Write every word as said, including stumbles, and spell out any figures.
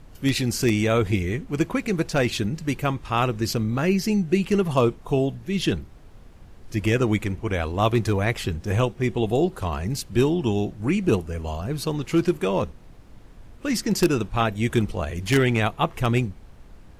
Vision C E O here with a quick invitation to become part of this amazing beacon of hope called Vision. Together we can put our love into action to help people of all kinds build or rebuild their lives on the truth of God. Please consider the part you can play during our upcoming